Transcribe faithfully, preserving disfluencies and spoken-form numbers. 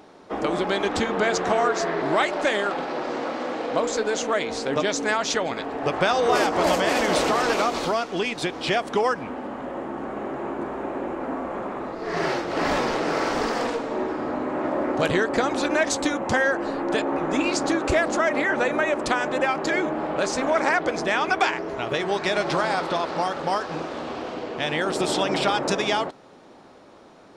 Those have been the two best cars right there most of this race. They're the, just now showing it. The Bell lap, and the man who started up front leads it, Jeff Gordon. But here comes the next two pair. That these two cats right here, they may have timed it out too. Let's see what happens down the back. Now they will get a draft off Mark Martin. And here's the slingshot to the out.